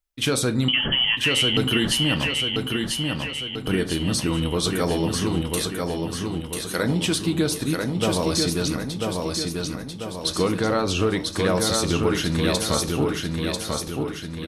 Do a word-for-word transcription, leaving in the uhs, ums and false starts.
Сейчас одним... Сейчас закрыть смену. Закрыть смену. При этой мысли у него закололо в желудке. Хронический гастрит давал о себе знать. Давал о себе знать. Сколько раз Жорик клялся себе больше не есть фастфуд.